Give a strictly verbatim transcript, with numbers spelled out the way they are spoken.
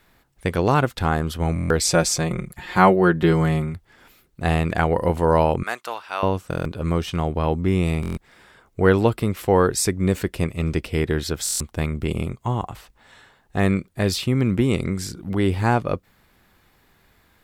I think a lot of times when we're assessing how we're doing and our overall mental health and emotional well-being, we're looking for significant indicators of something being off. And as human beings, we have a